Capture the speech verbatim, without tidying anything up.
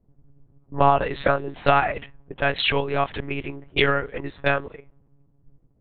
Marley is found inside, but dies shortly after meeting the hero and his family.